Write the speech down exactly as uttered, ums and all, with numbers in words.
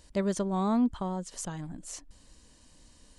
There was a long pause of silence.